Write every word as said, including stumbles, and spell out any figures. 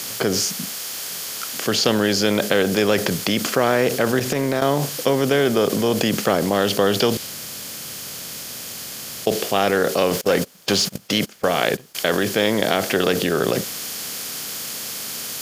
because for some reason they like to deep fry everything now over there. The little deep fry Mars bars, they'll whole platter of like just deep fried everything after like you're like